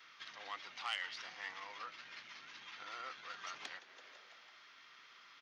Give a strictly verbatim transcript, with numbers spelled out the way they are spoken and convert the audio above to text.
Don't want the tires to hang over. Uh, right about there.